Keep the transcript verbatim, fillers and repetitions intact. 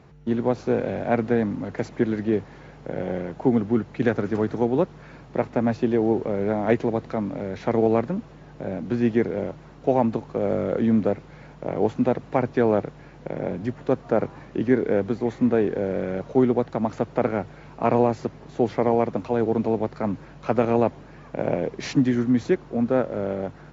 Елбасы әрдайым кәсіпкерлерге көңіл бөліп келе жатыр деп айтуға болады. Бірақ та мәселе ол жаңа айтылып жатқан шаруалардың біз егер қоғамдық ұйымдар, осындар партиялар, депутаттар, егер біз осындай қойылып жатқан мақсаттарға араласып, сол шаралардың қалай орындалып жатқанын қадағалап, ішінде жүрмесек, онда